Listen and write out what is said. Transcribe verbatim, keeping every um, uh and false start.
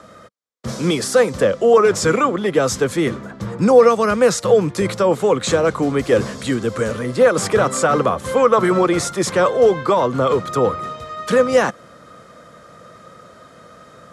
Missa inte årets roligaste film. Några av våra mest omtyckta och folkkära komiker bjuder på en rejäl skrattsalva full av humoristiska och galna upptåg. Premiär!